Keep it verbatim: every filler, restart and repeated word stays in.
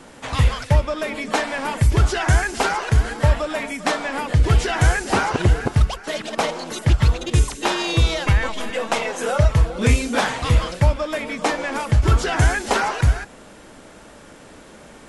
Uh-huh. All the ladies in the house, put your hands up. All the ladies in the house, put your hands up. Yeah. Keep your hands up. Lean back. Uh-huh. All the ladies in the house, put your hands up.